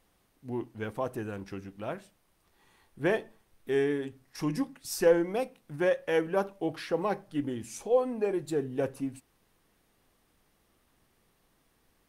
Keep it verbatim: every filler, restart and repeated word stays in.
bu vefat eden çocuklar. Ve e, çocuk sevmek ve evlat okşamak gibi son derece latif,